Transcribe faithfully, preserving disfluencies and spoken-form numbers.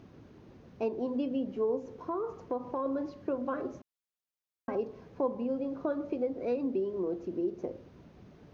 An individual's past performance provides for building confidence and being motivated.